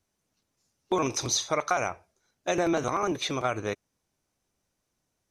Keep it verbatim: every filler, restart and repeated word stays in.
Ur nettemsefraq ara, alamma dɣa ad nekcem ɣer dagi.